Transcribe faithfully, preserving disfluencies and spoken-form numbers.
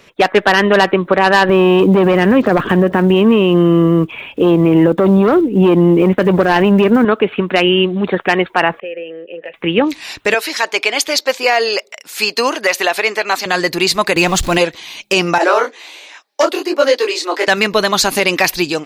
ya preparando la temporada de, de verano y trabajando también en, en el otoño y en, en esta temporada de invierno, ¿no? Que siempre hay muchos planes para hacer en, en Castrillón. Pero fíjate que en este especial Fitur, desde la Feria Internacional de Turismo, queríamos poner en valor otro tipo de turismo que también podemos hacer en Castrillón,